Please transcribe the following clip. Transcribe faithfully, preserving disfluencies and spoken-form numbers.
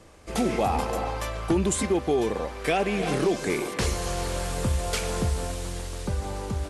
Cuba, conducido por Cari Roque.